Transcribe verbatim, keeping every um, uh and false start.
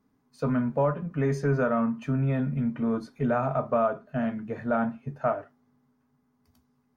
Some important places around Chunian includes Allahabad and Gehlan Hithar.